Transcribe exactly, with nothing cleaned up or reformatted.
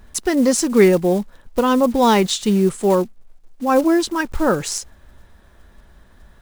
It's been disagreeable, but I'm obliged to you for... Why, where's my purse?"